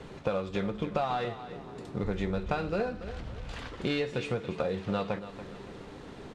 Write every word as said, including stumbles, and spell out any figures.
Teraz idziemy tutaj, wychodzimy tędy i jesteśmy tutaj na tak